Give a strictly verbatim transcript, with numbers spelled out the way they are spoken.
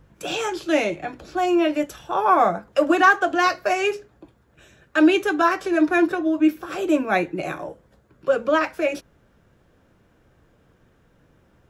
dancing and playing a guitar. Without the blackface, Amitabh Bachchan and Prem Chopra will be fighting right now. But blackface